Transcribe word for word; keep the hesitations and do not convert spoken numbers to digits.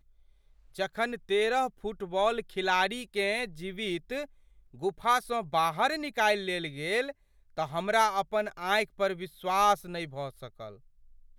जखन तेरह फुटबॉल खिलाड़ीकेँ जीवित गुफासँ बाहर निकालि लेल गेल तऽ हमरा अपन आँखि पर विश्वास नहि भऽ सकल।